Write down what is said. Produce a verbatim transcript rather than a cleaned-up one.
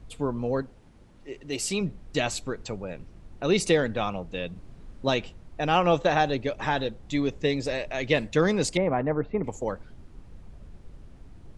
were more, they seemed desperate to win. At least Aaron Donald did. Like, and I don't know if that had to go, had to do with things. Again, during this game, I'd never seen it before.